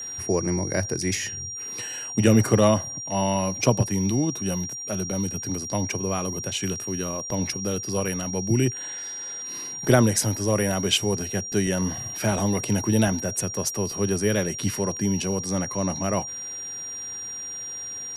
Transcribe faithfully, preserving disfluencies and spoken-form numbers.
forni magát ez is. Ugye amikor a, a csapat indult, ugye amit előbb említettünk, az a tankcsapda válogatás, illetve ugye a tankcsapda előtt az arénában a buli, akkor emlékszem, hogy az arénában is volt egy-kettő ilyen felhang, akinek ugye nem tetszett azt, hogy azért elég kiforrott image volt a zenekarnak már a